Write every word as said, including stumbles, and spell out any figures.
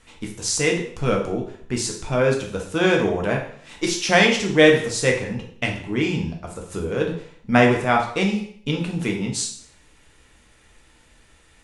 if the said purple be supposed of the third order, its change to red of the second and green of the third may without any inconvenience